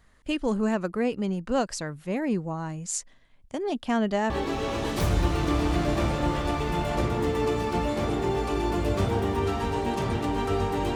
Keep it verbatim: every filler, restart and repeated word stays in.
People who have a great many books are very wise. Then they counted up.